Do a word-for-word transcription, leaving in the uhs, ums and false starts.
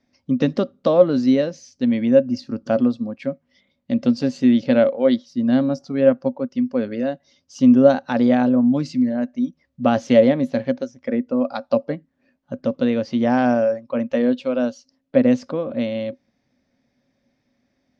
Intento todos los días de mi vida disfrutarlos mucho. Entonces, si dijera, hoy, si nada más tuviera poco tiempo de vida, sin duda haría algo muy similar a ti. Vaciaría mis tarjetas de crédito a tope. A tope, digo, si ya en cuarenta y ocho horas perezco, eh,